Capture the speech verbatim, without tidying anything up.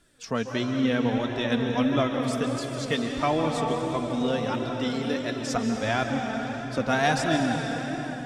Metroidvania, hvor det er, du unlocker forskellige power, så du kan komme videre i andre dele af den samme verden. Så der er sådan en